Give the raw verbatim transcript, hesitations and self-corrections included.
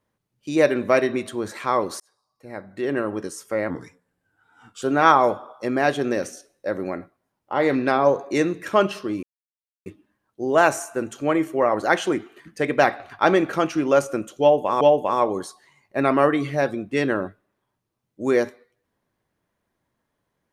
He had invited me to his house to have dinner with his family. So now imagine this, everyone. I am now in country less than twenty-four hours. Actually, take it back. I'm in country less than twelve hours, and I'm already having dinner with